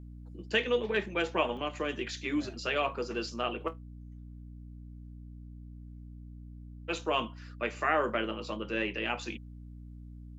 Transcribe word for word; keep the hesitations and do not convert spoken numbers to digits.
taking nothing away from West Brom. I'm not trying to excuse it and say, oh, because it is and that. Like, West Brom by far are better than us on the day. They absolutely